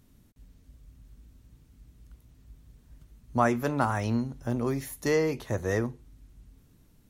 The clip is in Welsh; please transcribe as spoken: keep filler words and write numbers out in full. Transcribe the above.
Mae fy nain yn wyth deg heddiw.